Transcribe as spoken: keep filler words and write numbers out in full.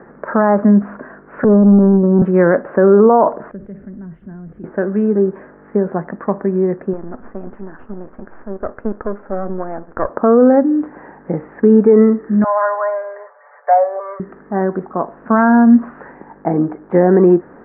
presence from mainland Europe, so lots of different nationalities. So it really feels like a proper European, not say international meeting. So we've got people from where? We've got Poland, there's Sweden, Norway, Spain, uh, we've got France and Germany.